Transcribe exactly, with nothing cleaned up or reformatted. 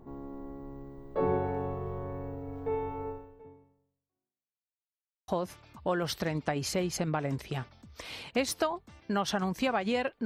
o los treinta y seis en Valencia. Esto nos anunciaba ayer